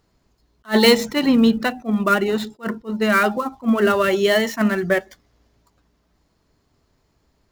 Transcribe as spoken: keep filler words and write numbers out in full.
Al este limita con varios cuerpos de agua como la bahía de San Alberto.